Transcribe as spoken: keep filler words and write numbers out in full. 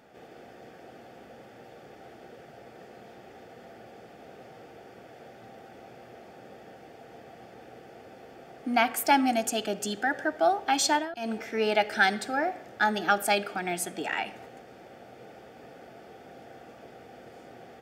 Next, I'm going to take a deeper purple eyeshadow and create a contour on the outside corners of the eye.